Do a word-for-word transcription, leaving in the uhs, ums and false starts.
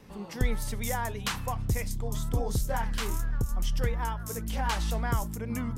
From dreams to reality, fuck Tesco store stacking. I'm straight out for the cash, I'm out for the new